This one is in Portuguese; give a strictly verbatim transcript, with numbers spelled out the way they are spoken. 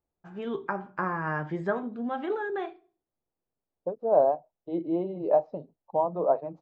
vil- a, a visão de uma vilã, né? Pois é. E, e, assim, quando a gente